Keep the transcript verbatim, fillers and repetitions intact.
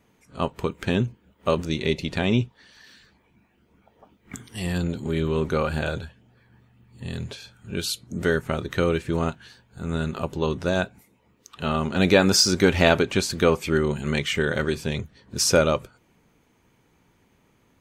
output pin of the ATtiny, and we will go ahead and just verify the code if you want, and then upload that. Um, and again, this is a good habit just to go through and make sure everything is set up